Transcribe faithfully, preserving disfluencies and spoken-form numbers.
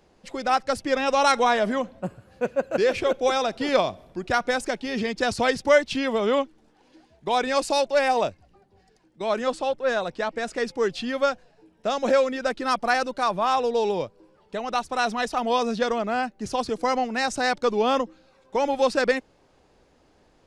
Cuidado com as piranhas do Araguaia, viu? Deixa eu pôr ela aqui, ó. Porque a pesca aqui, gente, é só esportiva, viu? Agorinha eu solto ela. Agorinha eu solto ela, que a pesca é esportiva. Estamos reunidos aqui na Praia do Cavalo, Lolo, que é uma das praias mais famosas de Aruanã, que só se formam nessa época do ano. Como você bem